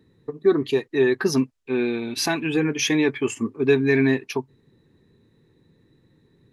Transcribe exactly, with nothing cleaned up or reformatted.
Diyorum ki e, kızım, e, sen üzerine düşeni yapıyorsun. Ödevlerini çok